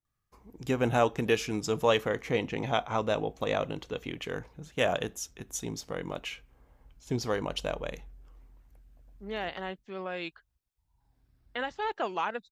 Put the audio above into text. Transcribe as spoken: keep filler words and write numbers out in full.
given how conditions of life are changing, how, how that will play out into the future. Yeah, it's it seems very much seems very much that way. Yeah, and I feel like, and I feel like a lot of